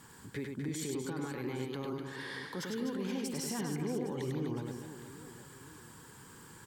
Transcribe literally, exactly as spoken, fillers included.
Pysyin kamarineitoon, koska juuri heistä sään luu oli minulle